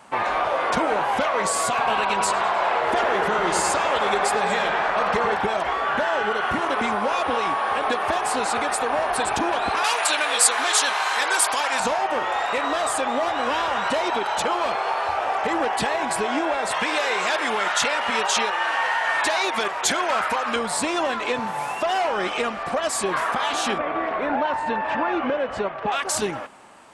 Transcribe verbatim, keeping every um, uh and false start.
Two are very solid against, very, very solid against the head of Gary Bell. Bell would appear to be wobbly and defenseless against the ropes as Tua pounds him into submission, and this fight is over in less than one round. David Tua, he retains the U S B A Heavyweight Championship. David Tua from New Zealand in very impressive fashion in less than three minutes of boxing.